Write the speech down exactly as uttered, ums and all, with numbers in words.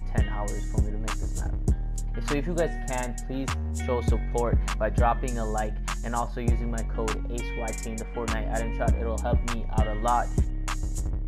ten hours for me to make this map. So if you guys can, please show support by dropping a like and also using my code A C E Y T in the Fortnite item shop. It'll help me out a lot.